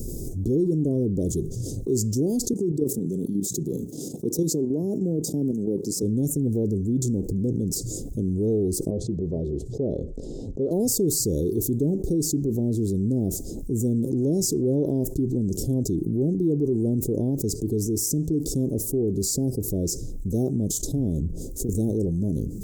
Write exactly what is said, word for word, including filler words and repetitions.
billion dollar budget is drastically different than it used to be. It takes a lot more time and work, to say nothing of all the regional commitments and roles our supervisors play. They also say if you don't pay supervisors enough, then less well-off people in the county won't be able to run for office because they simply can't afford to sacrifice that much time for that little money.